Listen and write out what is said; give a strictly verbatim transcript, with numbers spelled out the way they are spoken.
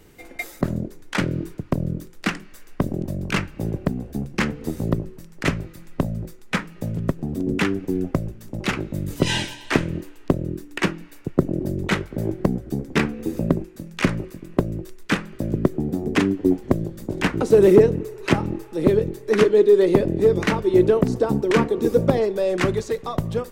I said the hip hop, the hip it, the hip it to the hip hip hop, you don't stop the rockin' to the bang bang boogie. Say up, jump